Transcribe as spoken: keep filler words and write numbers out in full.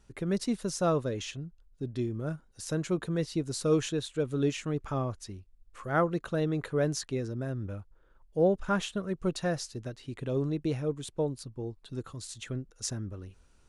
The Committee for Salvation, the Duma, the Central Committee of the Socialist Revolutionary Party, proudly claiming Kerensky as a member, all passionately protested that he could only be held responsible to the Constituent Assembly.